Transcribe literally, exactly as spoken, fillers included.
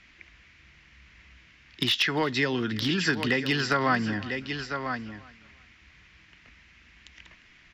Из чего делают гильзы для гильзования?